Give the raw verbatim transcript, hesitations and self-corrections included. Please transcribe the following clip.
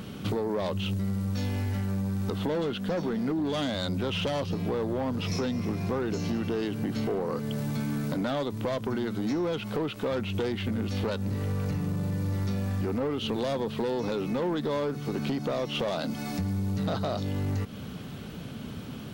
flow routes. The flow is covering new land just south of where Warm Springs was buried a few days before, and now the property of the U S Coast Guard station is threatened. You'll notice the lava flow has no regard for the keep out sign. Haha.